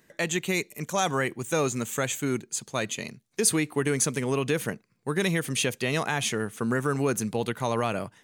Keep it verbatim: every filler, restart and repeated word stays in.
educate, and collaborate with those in the fresh food supply chain. This week, we're doing something a little different. We're going to hear from Chef Daniel Asher from River and Woods in Boulder, Colorado,